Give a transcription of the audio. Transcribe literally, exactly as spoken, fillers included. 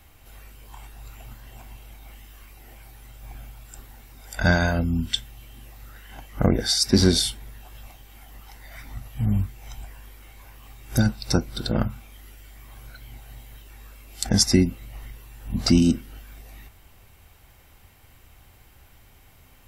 And oh yes, this is da, da, da, da. S T D